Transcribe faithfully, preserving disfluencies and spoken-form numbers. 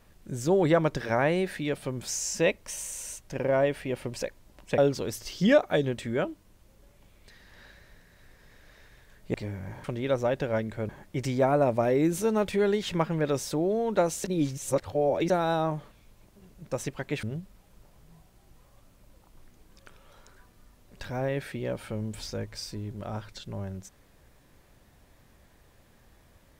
So, hier haben wir drei, vier, fünf, sechs. drei, vier, fünf, sechs. Also ist hier eine Tür. Hier von jeder Seite rein können. Idealerweise natürlich machen wir das so, dass die, dass sie praktisch drei, vier, fünf, sechs, sieben, acht, neun.